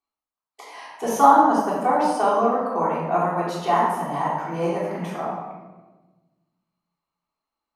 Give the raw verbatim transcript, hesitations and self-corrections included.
The song was the first solo recording over which Jackson had creative control.